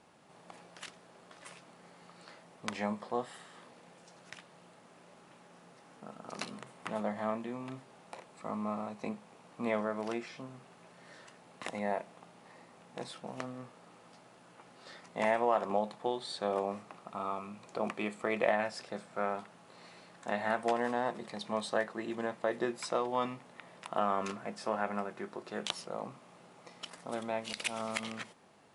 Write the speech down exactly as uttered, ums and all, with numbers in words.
Jumpluff, um, another Houndoom from uh, I think Neo Revelation. I got this one. Yeah, I have a lot of multiples, so um, don't be afraid to ask if uh, I have one or not, because most likely, even if I did sell one, um, I'd still have another duplicate. So, another Magneton.